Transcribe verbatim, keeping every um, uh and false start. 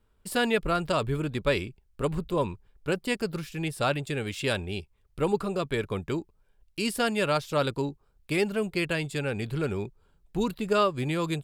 ఈశాన్య ప్రాంత అభివృద్ధిపై ప్రభుత్వం ప్రత్యేక దృష్టిని సారించిన విషయాన్ని ప్రముఖంగా పేర్కొంటూ, ఈశాన్య రాష్ట్రాలకు కేంద్రం కేటాయించిన నిధులను పూర్తిగా వినియోగిం